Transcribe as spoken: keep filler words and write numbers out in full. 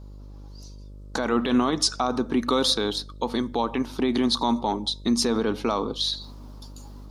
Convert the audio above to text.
Carotenoids are the precursors of important fragrance compounds in several flowers.